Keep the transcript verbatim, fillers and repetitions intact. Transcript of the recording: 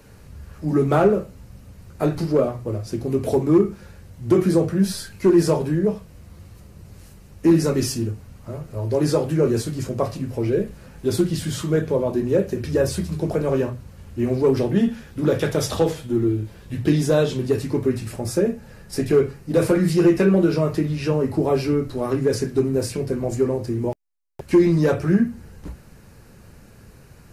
où le mal a le pouvoir. Voilà. C'est qu'on ne promeut de plus en plus que les ordures et les imbéciles. Hein. Alors, dans les ordures, il y a ceux qui font partie du projet, il y a ceux qui se soumettent pour avoir des miettes, et puis il y a ceux qui ne comprennent rien. Et on voit aujourd'hui, d'où la catastrophe de le, du paysage médiatico-politique français, c'est qu'il a fallu virer tellement de gens intelligents et courageux pour arriver à cette domination tellement violente et immorale qu'il n'y a plus